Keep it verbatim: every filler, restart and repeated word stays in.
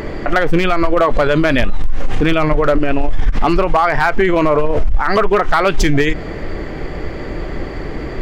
అట్లాగే సునీల్ అన్న కూడా ఒక పది అమ్మాను నేను, సునీల్ అన్న కూడా అమ్మాను. అందరూ బాగా హ్యాపీగా ఉన్నారు. అంగడి కూడా కళ వచ్చింది.